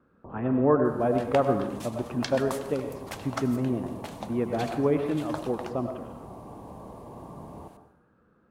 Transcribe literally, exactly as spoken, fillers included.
I am ordered by the government of the Confederate States to demand the evacuation of Fort Sumter.